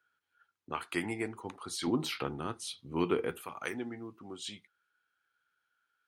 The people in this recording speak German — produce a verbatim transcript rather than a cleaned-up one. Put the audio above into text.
Nach gängigen Kompressionsstandards würde etwa eine Minute Musik